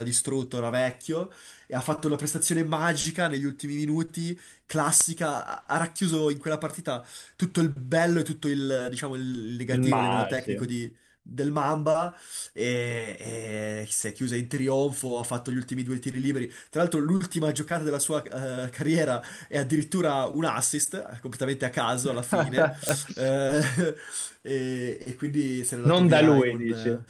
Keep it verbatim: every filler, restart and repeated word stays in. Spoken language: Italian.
distrutto, era vecchio, e ha fatto una prestazione magica negli ultimi minuti, classica, ha ha racchiuso in quella partita tutto il bello e tutto il, diciamo, il negativo a livello Ma sì. tecnico di- del Mamba e, e si è chiusa in trionfo, ha fatto gli ultimi due tiri liberi. Tra l'altro l'ultima giocata della sua eh, carriera è addirittura un assist, eh, completamente a caso alla fine, eh, e, e quindi se n'è andato Non da via in lui, un... dici.